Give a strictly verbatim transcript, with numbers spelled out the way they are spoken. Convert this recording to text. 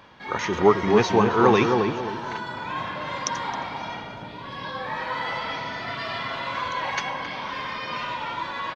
Rushers working this one early.